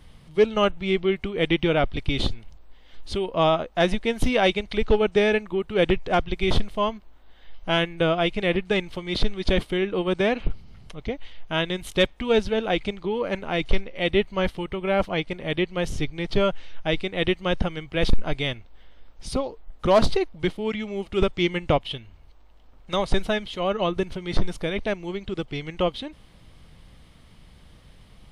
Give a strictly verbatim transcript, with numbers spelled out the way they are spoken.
will not be able to edit your application. So uh, as you can see, I can click over there and go to edit application form, and uh, I can edit the information which I filled over there. Okay, and in step two as well, I can go and I can edit my photograph, I can edit my signature, I can edit my thumb impression again. So cross check before you move to the payment option. Now since I'm sure all the information is correct, I'm moving to the payment option.